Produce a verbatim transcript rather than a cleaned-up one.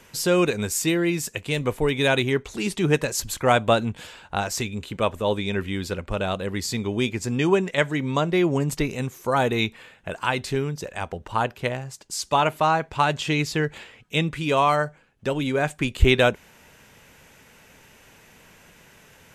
episode in the series. Again, before you get out of here, please do hit that subscribe button uh, so you can keep up with all the interviews that I put out every single week. It's a new one every Monday, Wednesday, and Friday at iTunes, at Apple Podcast, Spotify, Podchaser, N P R, W F P K dot